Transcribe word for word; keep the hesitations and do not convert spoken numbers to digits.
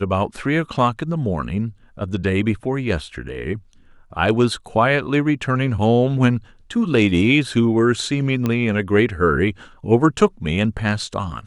About three o'clock in the morning of the day before yesterday, I was quietly returning home when two ladies who were seemingly in a great hurry overtook me and passed on.